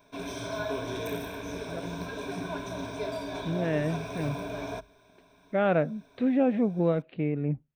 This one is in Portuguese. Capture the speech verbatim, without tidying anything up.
É, é. Cara, tu já jogou aquele?